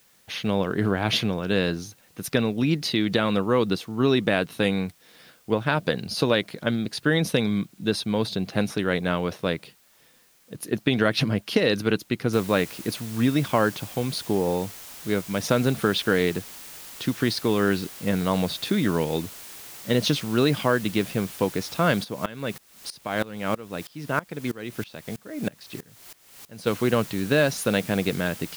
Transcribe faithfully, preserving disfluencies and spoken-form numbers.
rational or irrational it is, that's going to lead to down the road this really bad thing will happen. So like I'm experiencing this most intensely right now with like, it's it's being directed at my kids, but it's because of like, it's really hard to homeschool. We have my son's in first grade, two preschoolers and an almost two-year-old. And it's just really hard to give him focused time. So I'm like spiraling out of like, he's not going to be ready for second grade next year. And so if we don't do this, then I kind of get mad at the